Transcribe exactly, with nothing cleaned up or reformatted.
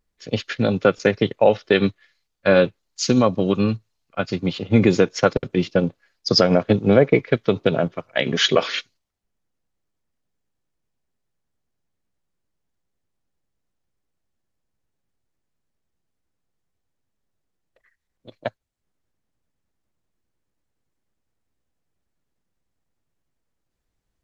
Ich bin dann tatsächlich auf dem äh, Zimmerboden, als ich mich hingesetzt hatte, bin ich dann sozusagen nach hinten weggekippt und bin einfach eingeschlafen.